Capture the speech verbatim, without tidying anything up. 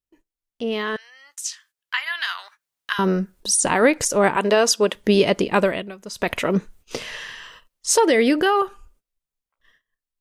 And I don't know. Um, Cyrix or Anders would be at the other end of the spectrum. So there you go.